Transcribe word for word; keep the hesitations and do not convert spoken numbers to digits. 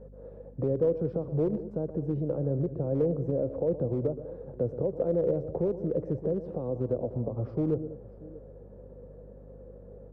Der Deutsche Schachbund zeigte sich in einer Mitteilung sehr erfreut darüber, dass trotz einer erst kurzen Existenzphase der Offenbacher Schule